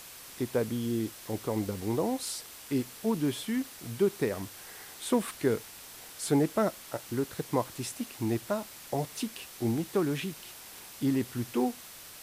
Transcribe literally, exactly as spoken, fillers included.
est habillé en corne d'abondance et au-dessus deux termes. Sauf que ce n'est pas, le traitement artistique n'est pas antique ou mythologique. Il est plutôt